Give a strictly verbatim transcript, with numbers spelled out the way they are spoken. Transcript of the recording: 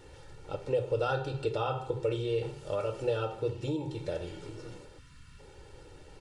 अपने खुदा की किताब को पढ़िए और अपने आप को दीन की तालीम दीजिए।